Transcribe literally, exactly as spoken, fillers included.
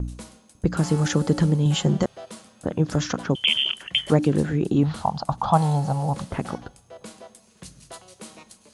because it will show determination that the infrastructure regulatory forms of cronyism will be tackled.